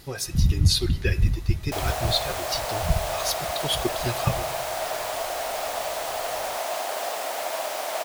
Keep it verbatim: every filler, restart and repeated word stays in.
Monoacétylène solide a été détecté dans l'atmosphère de Titan par spectroscopie infrarouge.